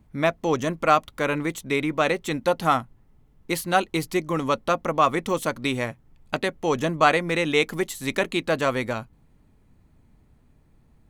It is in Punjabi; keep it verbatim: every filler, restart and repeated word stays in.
ਮੈਂ ਭੋਜਨ ਪ੍ਰਾਪਤ ਕਰਨ ਵਿੱਚ ਦੇਰੀ ਬਾਰੇ ਚਿੰਤਤ ਹਾਂ। ਇਸ ਨਾਲ ਇਸ ਦੀ ਗੁਣਵੱਤਾ ਪ੍ਰਭਾਵਿਤ ਹੋ ਸਕਦੀ ਹੈ, ਅਤੇ ਭੋਜਨ ਬਾਰੇ ਮੇਰੇ ਲੇਖ ਵਿੱਚ ਜ਼ਿਕਰ ਕੀਤਾ ਜਾਵੇਗਾ।